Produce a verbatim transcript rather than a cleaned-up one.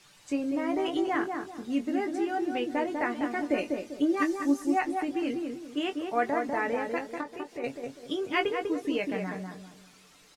ᱪᱮᱱᱱᱟᱭ ᱨᱮ ᱤᱧᱟᱹᱜ ᱜᱤᱫᱽᱨᱟᱹ ᱡᱤᱭᱚᱱ ᱵᱮᱠᱟᱨᱤ ᱛᱟᱦᱮᱸ ᱠᱟᱛᱮ ᱤᱧᱟᱹᱜ ᱠᱩᱥᱤᱭᱟᱜ ᱥᱤᱵᱤᱞ ᱠᱮᱠ ᱚᱨᱰᱟᱨ ᱫᱟᱲᱮ ᱟᱠᱟᱫ ᱠᱷᱟᱹᱛᱤᱨ ᱛᱮ ᱤᱧ ᱟᱹᱰᱤᱧ ᱠᱩᱥᱤ ᱟᱠᱟᱱᱟ ᱾